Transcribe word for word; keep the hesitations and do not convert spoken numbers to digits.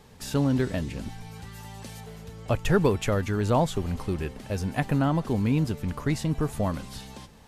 cylinder engine. A turbocharger is also included as an economical means of increasing performance.